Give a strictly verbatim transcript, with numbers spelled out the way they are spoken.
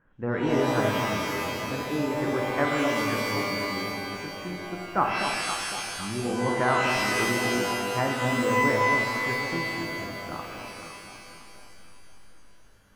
There is, I think, an age at which every individual should choose to stop. You will look out and maybe can be a will to cease to stop.